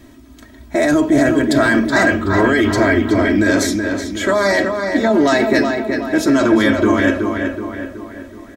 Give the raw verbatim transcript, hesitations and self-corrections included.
Hey, I hope you had a good time. I had a great time doing this. Try it. You'll like it. That's another way of doing it.